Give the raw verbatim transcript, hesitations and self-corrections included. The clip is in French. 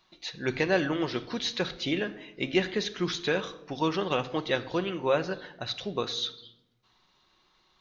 Le canal longe Kootstertil et Gerkesklooster pour rejoindre la frontière groningoise à Stroobos.